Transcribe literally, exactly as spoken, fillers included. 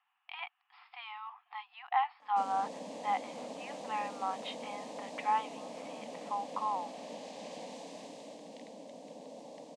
It's still the U S dollar that is still very much in the driving seat for gold.